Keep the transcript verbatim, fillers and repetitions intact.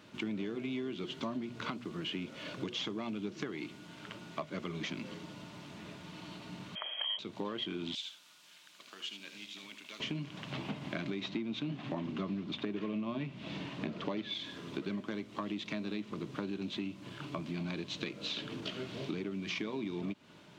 during the early years of stormy controversy which surrounded the theory of evolution. This, of course, is a person that needs no introduction, Adlai Stevenson, former governor of the state of Illinois, and twice the Democratic Party's candidate for the presidency of the United States. Later in the show, you will meet